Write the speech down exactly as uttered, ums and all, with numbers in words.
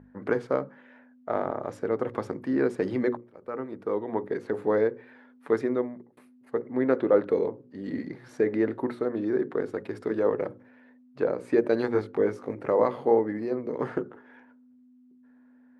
empresa a hacer otras pasantías y allí me contrataron y todo como que se fue, fue siendo, m- fue muy natural todo y seguí el curso de mi vida y pues aquí estoy ahora, ya siete años después con trabajo, viviendo.